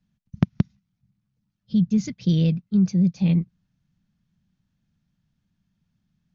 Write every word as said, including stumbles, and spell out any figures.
He disappeared into the tent.